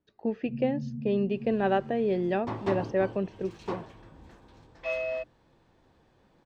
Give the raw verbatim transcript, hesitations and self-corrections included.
Cúfiques que indiquen la data i el lloc de la seva construcció.